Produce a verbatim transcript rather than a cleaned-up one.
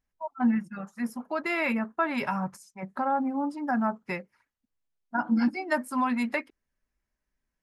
そうなんですよ。で、そこで、やっぱり、あ、私、根っから日本人だなって、な、馴染んだつもりでいた